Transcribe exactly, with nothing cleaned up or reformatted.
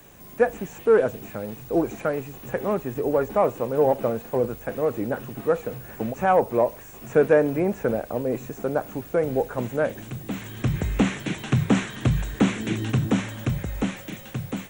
The actual spirit hasn't changed. All that's changed is technology, as it always does. I mean, all I've done is follow the technology, natural progression. From tower blocks to then the internet. I mean, it's just a natural thing, what comes next.